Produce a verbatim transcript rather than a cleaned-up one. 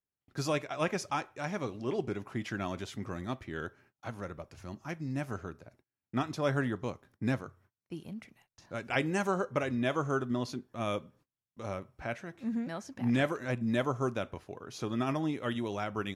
because like like I, I I have a little bit of creature knowledge just from growing up here. I've read about the film. I've never heard that. Not until I heard of your book. Never. The internet. I, I never, heard, but I never heard of Millicent uh, uh, Patrick. Mm-hmm. Millicent Patrick. Never, I'd never heard that before. So not only are you elaborating